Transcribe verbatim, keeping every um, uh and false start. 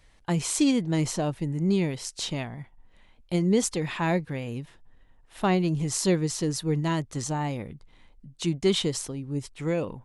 I seated myself in the nearest chair, and Mister Hargrave, finding his services were not desired, judiciously withdrew.